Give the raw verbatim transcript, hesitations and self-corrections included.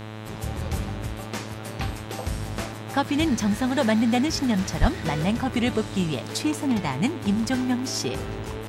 커피는 정성으로 만든다는 신념처럼 맛난 커피를 뽑기 위해 최선을 다하는 임종명 씨.